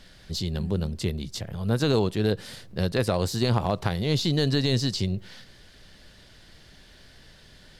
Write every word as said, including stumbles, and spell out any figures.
系能不能建立起来？那这个我觉得，呃，再找个时间好好谈，因为信任这件事情。